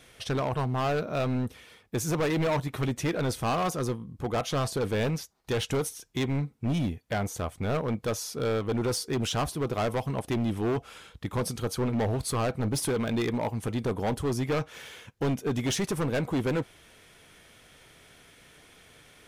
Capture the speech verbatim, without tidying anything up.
Stelle auch nochmal, ähm, es ist aber eben ja auch die Qualität eines Fahrers, also Pogacar hast du erwähnt, der stürzt eben nie ernsthaft, ne? Und das, äh, wenn du das eben schaffst, über drei Wochen auf dem Niveau die Konzentration immer hochzuhalten, dann bist du ja am Ende eben auch ein verdienter Grand Tour-Sieger. Und äh, die Geschichte von Remco Evenepoel